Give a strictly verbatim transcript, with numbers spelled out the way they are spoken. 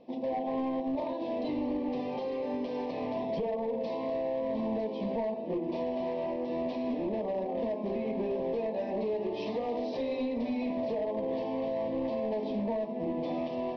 Don't let you walk me. Never can't believe it when I hear that you don't see me. Don't let you walk me.